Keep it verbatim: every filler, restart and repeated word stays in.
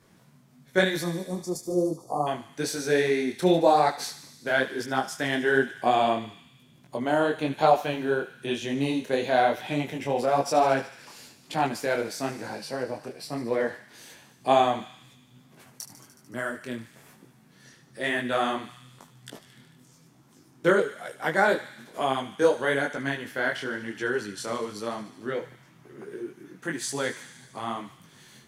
If anyone's interested, um, this is a toolbox that is not standard. Um, American Palfinger is unique. They have hand controls outside. I'm trying to stay out of the sun, guys. Sorry about the sun glare. Um, American. And um, they're, I got it um, built right at the manufacturer in New Jersey, so it was um, real, pretty slick. Um,